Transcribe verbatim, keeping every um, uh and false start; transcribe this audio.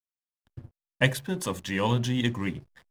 Experts of geology agree